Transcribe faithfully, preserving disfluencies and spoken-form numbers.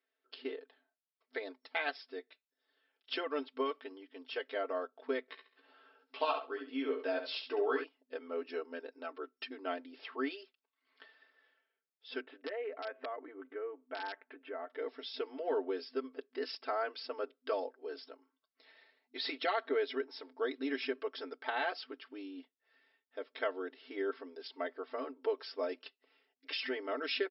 Kid. Fantastic children's book, and you can check out our quick plot review of that story at Mojo Minute number two ninety-three. So today I thought we would go back to Jocko for some more wisdom, but this time some adult wisdom. You see, Jocko has written some great leadership books in the past, which we have covered here from this microphone. Books like Extreme Ownership